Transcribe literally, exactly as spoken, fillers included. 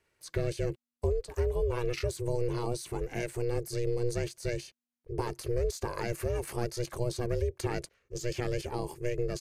Kirche und ein romanisches Wohnhaus von elfhundertsiebenundsechzig. Bad Münstereifel erfreut sich großer Beliebtheit, sicherlich auch wegen des